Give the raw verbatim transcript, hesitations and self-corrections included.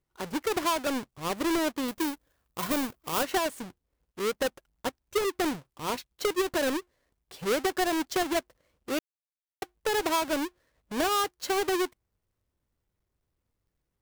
अधिकभागम् आवृणोति इति अहम् आशासि। एतत् अत्यन्तम् आश्चर्यकरं, खेदकरं च यत् उत्तरभागं न आच्छादयति।